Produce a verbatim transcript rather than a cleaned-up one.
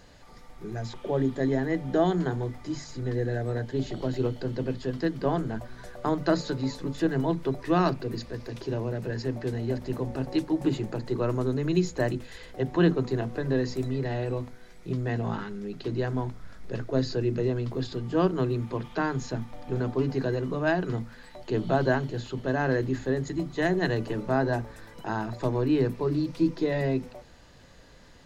La scuola italiana è donna, moltissime delle lavoratrici, quasi l'ottanta per cento è donna, ha un tasso di istruzione molto più alto rispetto a chi lavora per esempio negli altri comparti pubblici, in particolar modo nei ministeri, eppure continua a prendere seimila euro in meno annui. Chiediamo per questo, ripetiamo in questo giorno, l'importanza di una politica del governo che vada anche a superare le differenze di genere, che vada a favorire politiche